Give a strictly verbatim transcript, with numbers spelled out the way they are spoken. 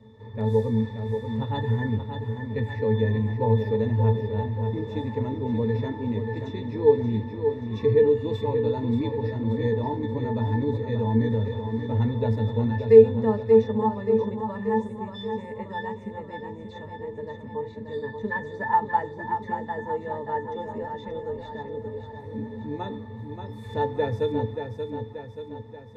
در واقع فقط همین افشاگری، باز شدن حقیقت. این چیزی که من دنبالشم اینه که چه جرمی چهل و دو سال دادن میکشن و اعدام میکنن و هنوز ادامه داره و هنوز دست از پا نشده. به این داده شما آقای امیدوار هستید که عدالتی رو ببینید، شاهد عدالتی باشید یا نه؟ چون از روز اول توی قضایا و جزئیاتش رو داشتم. من من صد درصد